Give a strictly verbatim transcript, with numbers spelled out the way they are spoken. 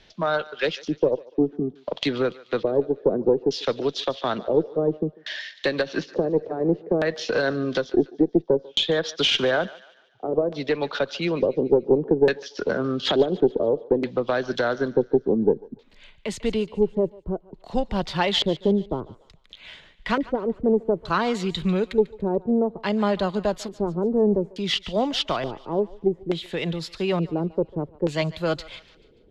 mal rechtssicher auch prüfen, ob die Be Beweise für ein solches Verbotsverfahren ausreichen. Denn das ist keine Kleinigkeit, ähm, das ist wirklich das schärfste Schwert. Aber die Demokratie und auch unser Grundgesetz ähm, verlangt es auch, wenn die Beweise da sind, dass wir es umsetzen. S P D-Co-Parteichefin Baas. Kanzleramtsminister Frey sieht Möglichkeiten, noch einmal darüber zu verhandeln, dass die Stromsteuer ausschließlich für Industrie und Landwirtschaft gesenkt wird.